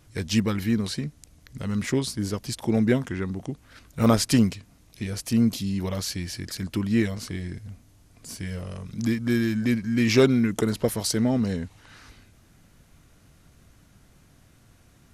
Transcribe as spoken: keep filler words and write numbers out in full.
Il y a J Balvin aussi, la même chose, c'est des artistes colombiens que j'aime beaucoup. Et on a Sting. Et il y a Sting qui, voilà, c'est, c'est, c'est le taulier. Hein, c'est, c'est, euh, les, les, les, les jeunes ne connaissent pas forcément, mais